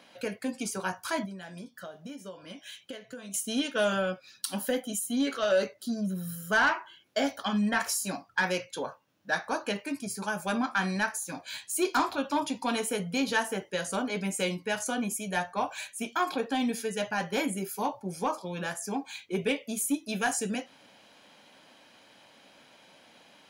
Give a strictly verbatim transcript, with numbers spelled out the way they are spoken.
quelqu'un qui sera très dynamique désormais, quelqu'un ici, euh, en fait ici, euh, qui va être en action avec toi. D'accord? Quelqu'un qui sera vraiment en action. Si entre-temps, tu connaissais déjà cette personne, eh bien, c'est une personne ici, d'accord? Si entre-temps, il ne faisait pas des efforts pour votre relation, eh bien, ici, il va se mettre